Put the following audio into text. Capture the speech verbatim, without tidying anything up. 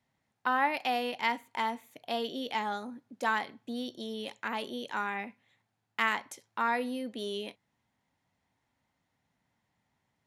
R-A-F-F-A-E-L dot B-E-I-E-R at R-U-B